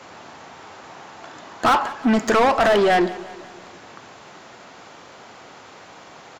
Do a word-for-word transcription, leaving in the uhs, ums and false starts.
паб метро рояль.